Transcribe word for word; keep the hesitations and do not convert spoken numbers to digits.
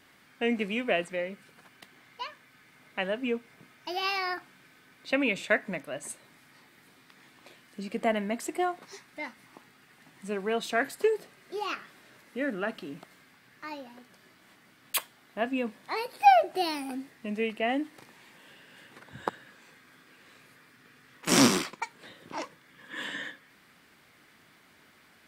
I'm gonna give you raspberry. Yeah. I love you. Hello. Show me your shark necklace. Did you get that in Mexico? Yeah. Is it a real shark's tooth? Yeah. You're lucky. I like it. Love you. I do it again. And do it again?